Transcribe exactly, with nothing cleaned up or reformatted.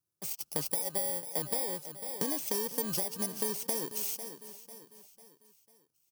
In a safe and judgment-free space.